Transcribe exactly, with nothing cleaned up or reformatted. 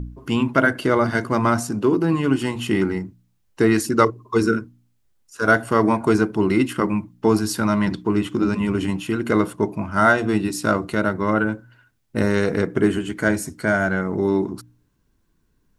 Pim para que ela reclamasse do Danilo Gentili. Teria sido alguma coisa. Será que foi alguma coisa política, algum posicionamento político do Danilo Gentili que ela ficou com raiva e disse, ah, eu quero agora é, é, prejudicar esse cara? Ou